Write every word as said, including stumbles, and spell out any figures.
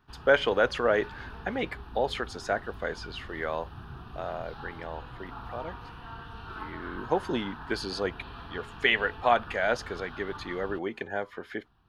Special, that's right. I make all sorts of sacrifices for y'all. Uh, bring y'all free product. You, hopefully this is like your favorite podcast because I give it to you every week and have for fifty